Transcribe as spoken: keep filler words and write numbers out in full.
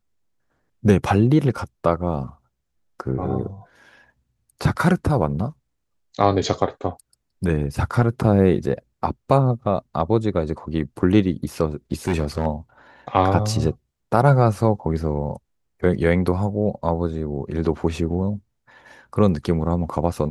네, 발리를 갔다가 그 아, 자카르타 맞나? 아, 네, 자카르타. 네, 자카르타에 이제 아빠가 아버지가 이제 거기 볼 일이 있어 있으셔서 같이 이제 아, 따라가서 거기서 여, 여행도 하고 아버지 뭐 일도 보시고 그런 느낌으로 한번